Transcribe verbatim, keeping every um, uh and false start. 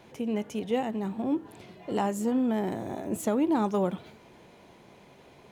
النتيجة أنه لازم نسوي ناظور.